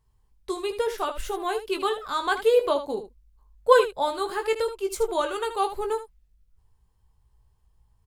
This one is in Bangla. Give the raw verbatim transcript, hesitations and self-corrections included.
তুমি তো সবসময় কেবল আমাকেই বকো, কই অনঘাকে তো কিছু বলো না কখনো?